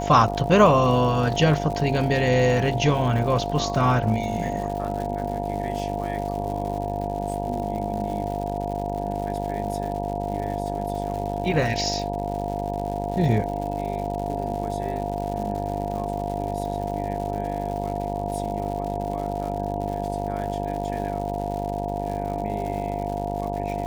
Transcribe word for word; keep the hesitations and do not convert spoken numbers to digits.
fatto, però già il fatto di cambiare regione, cosa, spostarmi è importante anche perché cresci, poi ecco studi, quindi fai esperienze diverse, penso sia molto diverse. Sì, sì. E comunque se mh, non so, ti dovesse servire pure qualche consiglio per quanto riguarda l'università eccetera eccetera, eh, a me fa piacere,